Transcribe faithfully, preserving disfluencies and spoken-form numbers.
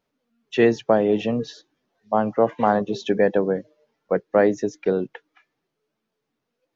Chased by agents, Bancroft manages to get away, but Price is killed.